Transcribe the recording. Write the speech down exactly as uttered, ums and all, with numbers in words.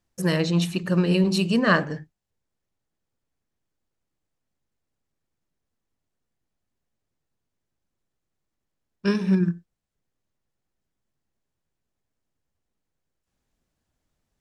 né? A gente fica meio indignada. Uhum.